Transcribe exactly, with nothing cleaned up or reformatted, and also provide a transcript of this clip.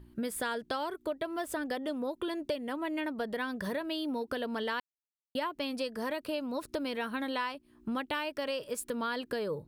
मिसाल तौरु कुटुंब सां गॾु मोकलुनि ते न वञण बदिरां घर में ई मोकल मल्हायो या पंहिंजे घर खे मुफ़्त में रहण लाइ मटाए करे इस्तेमालु कयो।